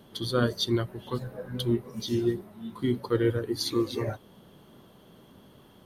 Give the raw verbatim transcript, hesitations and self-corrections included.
tuzakina kuko tugiye kwikorera isuzuma.